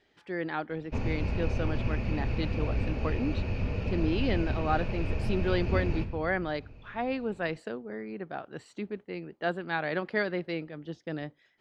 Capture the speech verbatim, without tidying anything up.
After an outdoors experience, feel so much more connected to what's important to me, and a lot of things that seemed really important before, I'm like, why was I so worried about this stupid thing that doesn't matter? I don't care what they think. I'm just gonna